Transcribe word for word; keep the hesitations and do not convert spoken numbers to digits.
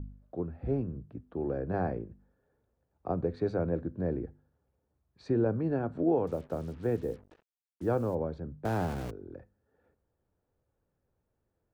kun henki tulee näin. Anteeksi, Jesaja neljäkymmentäneljä. Sillä minä vuodatan vedet janovaisen päälle.